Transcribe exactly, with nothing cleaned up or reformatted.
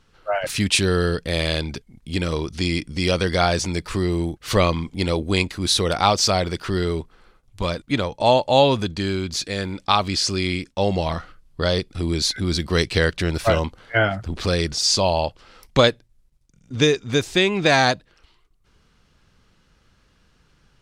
right. Future and, you know, the the other guys in the crew from, you know, Wink, who's sort of outside of the crew, but, you know, all all of the dudes, and obviously Omar, right, who is who is a great character in the right. film, yeah. who played Saul. But the the thing that